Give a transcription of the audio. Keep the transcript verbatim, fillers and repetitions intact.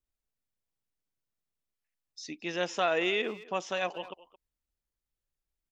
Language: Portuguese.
Se quiser sair, eu posso sair a qualquer